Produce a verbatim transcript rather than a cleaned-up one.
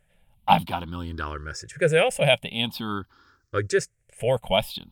I've got a million dollar message, because I also have to answer like just four questions.